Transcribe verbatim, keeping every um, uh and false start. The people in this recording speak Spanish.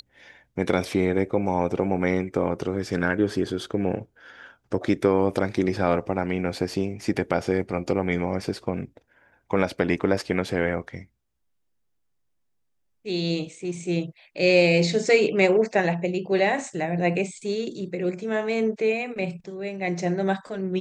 me transfiere como a otro momento, a otros escenarios y eso es como un poquito tranquilizador para mí. No sé si, si te pase de pronto lo mismo a veces con, con las películas que uno se ve o qué. Sí, sí, sí. Eh, yo soy, me gustan las películas, la verdad que sí, y pero últimamente me estuve enganchando más con